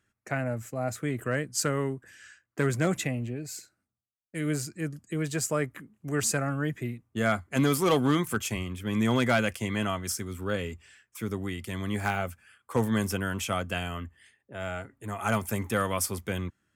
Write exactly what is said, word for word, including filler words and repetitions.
kind of last week, right? So there was no changes. It was it it was just like we're set on repeat. Yeah, and there was little room for change. I mean, the only guy that came in obviously was Ray through the week, and when you have Kovermans and Earnshaw down, uh, you know, I don't think Darryl Russell's been